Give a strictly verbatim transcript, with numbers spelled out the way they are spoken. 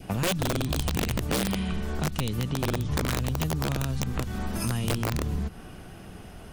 lagi. Oke, jadi kemarin kan gua sempat main